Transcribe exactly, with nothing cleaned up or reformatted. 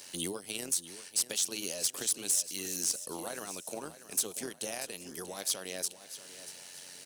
in your hands, especially as Christmas is right around the corner. And so if you're a dad and your wife's already asked,